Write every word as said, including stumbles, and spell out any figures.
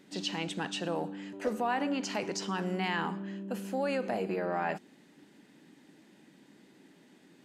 to change much at all, providing you take the time now before your baby arrives